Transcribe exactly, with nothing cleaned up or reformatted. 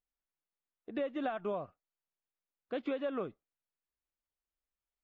ide jila dor ka chweje loch